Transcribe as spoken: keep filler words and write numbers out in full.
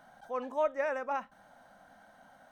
คนโคตรเยอะเลยป่ะ